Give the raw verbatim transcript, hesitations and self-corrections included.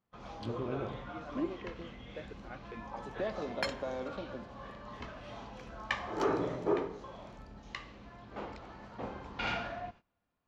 ممكن هنا تاخد معاك في تاخد انت انت يا باشا انت